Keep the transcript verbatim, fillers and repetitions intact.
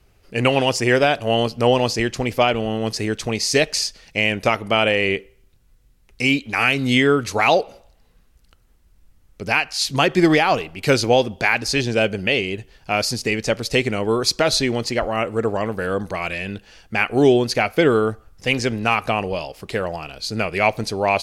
And no one wants to hear that. No one wants, no one wants to hear twenty-five. No one wants to hear twenty-six. And talk about a eight, nine-year drought. But that might be the reality because of all the bad decisions that have been made uh, since David Tepper's taken over, especially once he got rid of Ron Rivera and brought in Matt Rule and Scott Fitterer. Things have not gone well for Carolina. So, no, the offensive roster